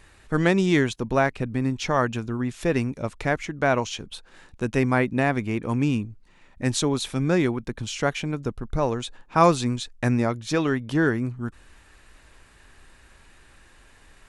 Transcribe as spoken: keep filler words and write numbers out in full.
For many years, the Black had been in charge of the refitting of captured battleships that they might navigate Omi, and so was familiar with the construction of the propellers, housings, and the auxiliary gearing.